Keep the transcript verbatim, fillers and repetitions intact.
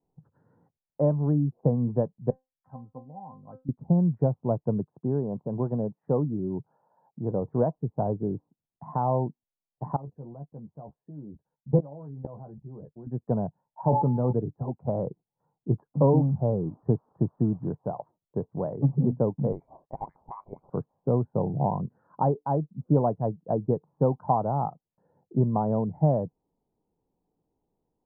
everything that, that comes along. Like, you can just let them experience, and we're going to show you, you know, through exercises, how how to let themselves soothe. They already know how to do it. We're just going to help them know that it's okay. It's okay mm-hmm. to, to soothe yourself this way. Mm-hmm. It's okay for so, so long. I, I feel like I, I get so caught up in my own head